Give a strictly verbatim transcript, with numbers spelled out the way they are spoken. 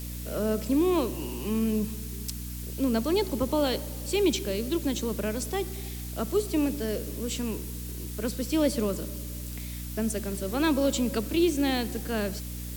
К нему, ну, на планетку попала семечко и вдруг начало прорастать. Опустим это, в общем, распустилась роза, в конце концов. Она была очень капризная, такая...